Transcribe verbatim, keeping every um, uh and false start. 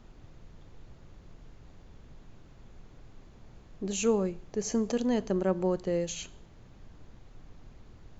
джой ты с интернетом работаешь